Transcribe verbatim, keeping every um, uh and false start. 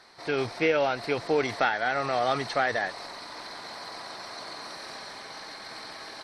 to fill until forty-five. I don't know. Let me try that.